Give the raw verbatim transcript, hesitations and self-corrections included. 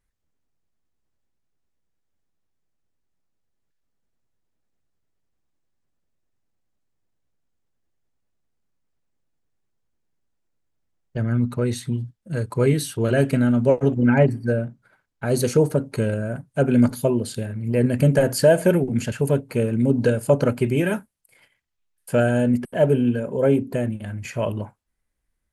تمام، كويس. آه كويس، ولكن انا برضو أنا عايز عايز اشوفك آه قبل ما تخلص، يعني لانك انت هتسافر ومش هشوفك آه، لمدة فترة كبيرة. فنتقابل قريب تاني يعني ان شاء الله.